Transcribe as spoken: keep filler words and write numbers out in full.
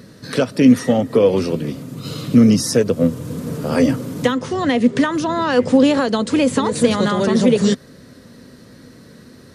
Clarté une fois encore aujourd'hui. Nous n'y céderons rien. D'un coup, on a vu plein de gens courir dans tous les sens et on a entendu les coups.